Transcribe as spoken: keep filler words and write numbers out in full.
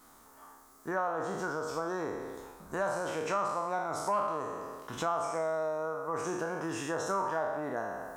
Io le ciccio se spaghi, adesso che c'ho spaghiano spot, che c'ho che vostri tenuti si gesto che ha pila.